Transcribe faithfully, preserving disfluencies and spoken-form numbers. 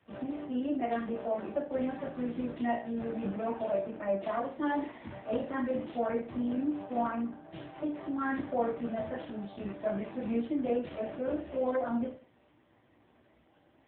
See, meron dito. Ito po yung securities na i-withdraw ko, eighty-five thousand eight hundred fourteen point six one four na sa sheet. So, distribution date, April fourth, ang